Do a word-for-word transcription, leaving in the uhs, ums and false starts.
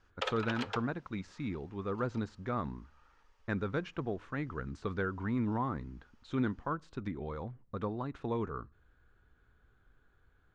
are then hermetically sealed with a resinous gum, and the vegetable fragrance of their green rind soon imparts to the oil a delightful odor.